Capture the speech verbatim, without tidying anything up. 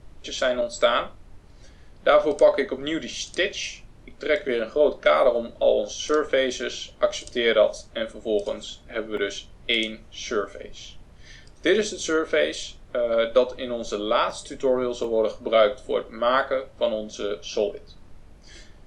zijn ontstaan. Daarvoor pak ik opnieuw die stitch. Ik trek weer een groot kader om al onze surfaces, accepteer dat en vervolgens hebben we dus één surface. Dit is het surface uh, dat in onze laatste tutorial zal worden gebruikt voor het maken van onze solid.